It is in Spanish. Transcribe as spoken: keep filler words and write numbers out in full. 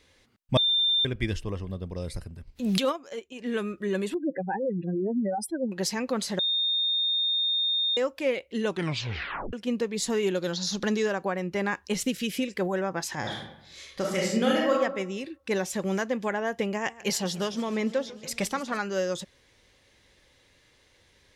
¿Qué le pides tú a la segunda temporada de esta gente? Yo, eh, lo, lo mismo que Cabal, en realidad me basta como que sean conservadores. Creo que lo que nos el quinto episodio y lo que nos ha sorprendido de la cuarentena es difícil que vuelva a pasar. Entonces, no le voy a pedir que la segunda temporada tenga esos dos momentos. Es que estamos hablando de dos...